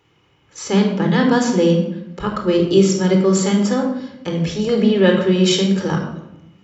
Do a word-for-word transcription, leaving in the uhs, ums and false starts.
Saint Barnabas Lane Parkway East Medical Centre and P U B Recreation Club